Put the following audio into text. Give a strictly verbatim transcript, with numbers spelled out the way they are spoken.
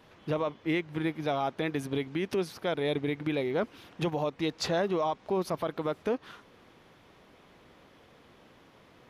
जब आप एक ब्रेक लगाते हैं डिस्क ब्रेक भी, तो इसका रेयर ब्रेक भी लगेगा, जो बहुत ही अच्छा है, जो आपको सफ़र के वक्त